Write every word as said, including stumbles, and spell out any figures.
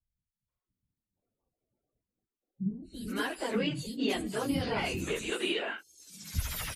Marta Ruiz y Antonio Ray. Mediodía.